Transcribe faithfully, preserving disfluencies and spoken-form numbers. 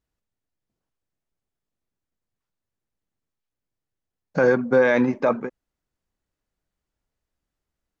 طيب يعني طب